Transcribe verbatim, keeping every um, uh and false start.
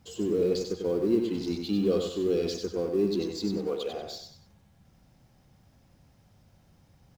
سوء استفاده فیزیکی یا سوء استفاده جنسی مواجه است.